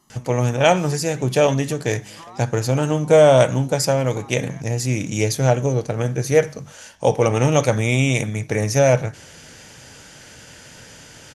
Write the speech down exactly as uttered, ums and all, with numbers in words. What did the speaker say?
Pues, por lo general, no sé si has escuchado un dicho que las personas nunca, nunca saben lo que quieren. Es decir, y eso es algo totalmente cierto. O por lo menos en lo que a mí, en mi experiencia